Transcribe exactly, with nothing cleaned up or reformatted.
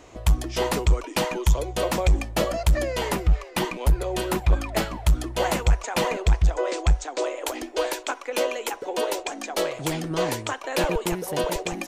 Shake your body, go Santa Monica. Mwana weka. We wacha we wacha we wacha we we. Pakelele yako we wacha we. When mine. Patara yako we.